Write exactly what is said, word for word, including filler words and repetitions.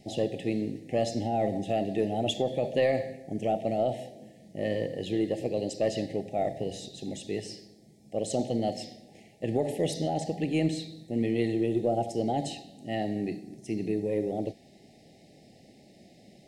It's right between pressing hard and trying to do an honest work up there and dropping off uh, is really difficult, especially in Croke Park because there's so much space. But it's something that it worked for us in the last couple of games when we really, really got after the match, and it seemed to be the way we wanted.